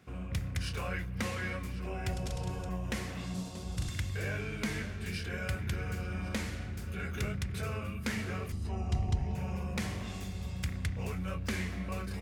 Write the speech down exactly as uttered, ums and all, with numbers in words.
steigt neu empor, erlebt die Stärke der Götter wieder vor. Unabdingbar